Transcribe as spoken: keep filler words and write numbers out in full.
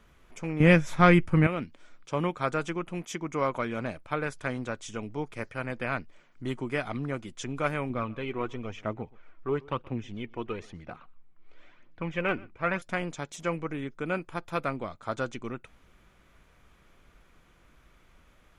총리의 사의 표명은 전후 가자지구 통치구조와 관련해 팔레스타인 자치정부 개편에 대한 미국의 압력이 증가해온 가운데 이루어진 것이라고 로이터 통신이 보도했습니다. 통신은 팔레스타인 자치정부를 이끄는 파타당과 가자지구를